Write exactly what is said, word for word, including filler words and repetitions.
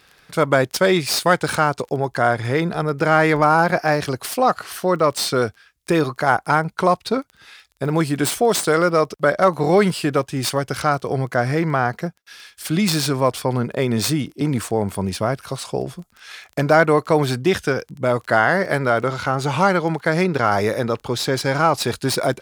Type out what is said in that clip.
Waarbij twee zwarte gaten om elkaar heen aan het draaien waren. Eigenlijk vlak voordat ze tegen elkaar aanklapten. En dan moet je je dus voorstellen dat bij elk rondje dat die zwarte gaten om elkaar heen maken, verliezen ze wat van hun energie in die vorm van die zwaartekrachtsgolven. En daardoor komen ze dichter bij elkaar en daardoor gaan ze harder om elkaar heen draaien. En dat proces herhaalt zich. Dus uit,